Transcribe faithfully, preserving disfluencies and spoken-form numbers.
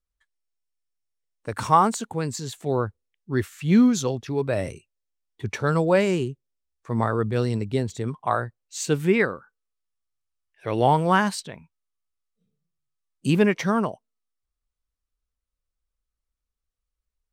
The consequences for refusal to obey, to turn away from our rebellion against him, are severe. They're long-lasting, even eternal.